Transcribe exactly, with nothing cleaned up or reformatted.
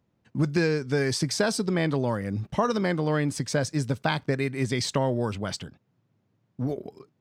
With the, the success of The Mandalorian, part of The Mandalorian's success is the fact that it is a Star Wars Western.